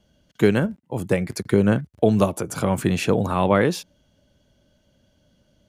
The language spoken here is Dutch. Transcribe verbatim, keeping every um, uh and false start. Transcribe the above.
kunnen, of denken te kunnen, omdat het gewoon financieel onhaalbaar is.